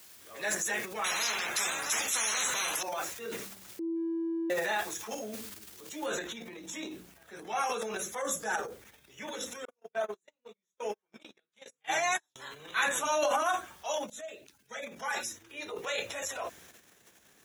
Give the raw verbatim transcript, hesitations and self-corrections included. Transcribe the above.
And that's exactly why I feel it. Yeah, that was cool, but you wasn't keeping it G. Because while I was on this first battle, you was three or four battles in when you stole from me against Ash. I told her, O J, Ray Bryce, either way, catch it up.